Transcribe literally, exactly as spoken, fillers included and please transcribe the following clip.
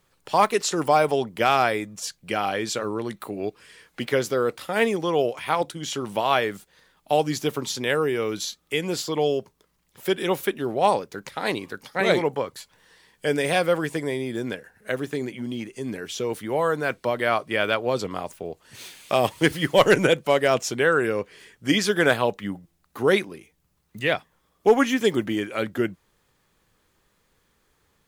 Pocket survival guides, guys, are really cool because they're a tiny little how to survive all these different scenarios in this little fit. It'll fit your wallet. They're tiny. They're tiny right. little books. And they have everything they need in there, everything that you need in there. So if you are in that bug out, yeah, that was a mouthful. Uh, if you are in that bug out scenario, these are going to help you greatly. Yeah. What would you think would be a, a good